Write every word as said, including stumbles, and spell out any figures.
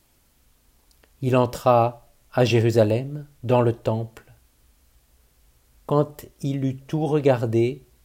Il entra à Jérusalem dans le temple. Quand il eut tout regardé,